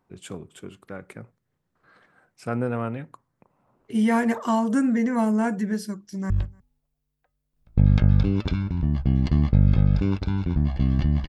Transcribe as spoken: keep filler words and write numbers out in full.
Çoluk çocuk derken. Sende ne var ne yok? Yani aldın beni vallahi dibe soktun ha.